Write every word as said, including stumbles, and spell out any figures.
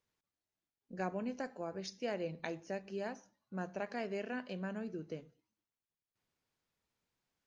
Gabonetako abestiaren aitzakiaz, matraka ederra eman ohi dute.